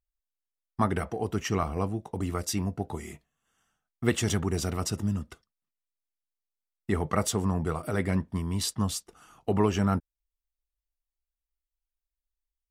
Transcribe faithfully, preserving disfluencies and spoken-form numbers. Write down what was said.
Magda pootočila hlavu k obývacímu pokoji. Večeře bude za dvacet minut. Jeho pracovnou byla elegantní místnost, obložena